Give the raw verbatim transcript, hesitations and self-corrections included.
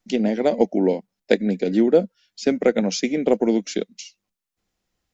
blanc i negre o color, tècnica lliure, sempre que no siguin reproduccions.